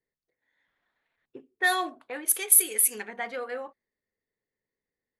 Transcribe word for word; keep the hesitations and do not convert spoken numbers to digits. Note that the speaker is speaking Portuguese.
Então, eu esqueci, assim, na verdade eu eu